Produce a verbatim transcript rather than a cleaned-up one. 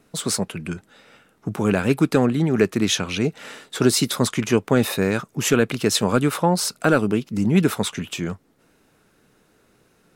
soixante-deux. Vous pourrez la réécouter en ligne ou la télécharger sur le site franceculture point f r ou sur l'application Radio France à la rubrique des Nuits de France Culture.